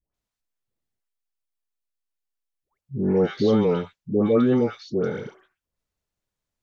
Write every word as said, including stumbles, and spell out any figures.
Me suena, donde hay un este,